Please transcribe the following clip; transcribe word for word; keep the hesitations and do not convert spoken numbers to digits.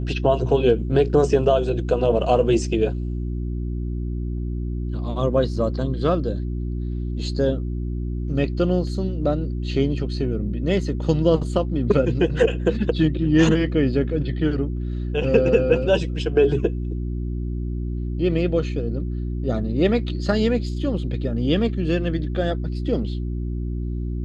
pişmanlık oluyor. McDonald's yerine daha güzel dükkanlar var. Arbayis gibi. Ya Arbayis zaten güzel de. İşte McDonald's'ın ben şeyini çok seviyorum. Neyse konudan sapmayayım ben. Çünkü yemeğe kayacak. Acıkıyorum. Ee, ne acıkmışım belli. Yemeği boş verelim. Yani yemek sen yemek istiyor musun peki? Yani yemek üzerine bir dükkan yapmak istiyor musun?